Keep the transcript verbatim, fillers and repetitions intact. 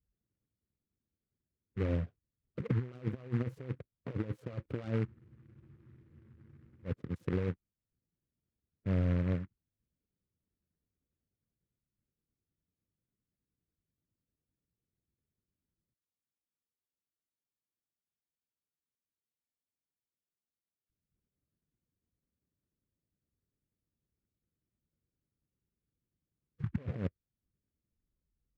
É. Mas aí você começou a atuar em. É que você lembra? Ah,